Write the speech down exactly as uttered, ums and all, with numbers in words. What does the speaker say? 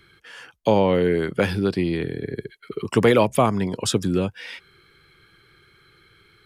og øh, hvad hedder det, global opvarmning og så videre.